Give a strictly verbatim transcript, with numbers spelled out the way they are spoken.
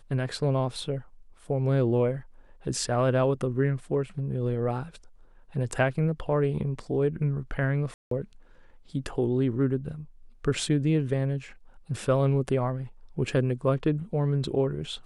an excellent officer, formerly a lawyer, had sallied out with the reinforcement newly arrived, and attacking the party employed in repairing the fort, he totally routed them, pursued the advantage, and fell in with the army, which had neglected Ormond's orders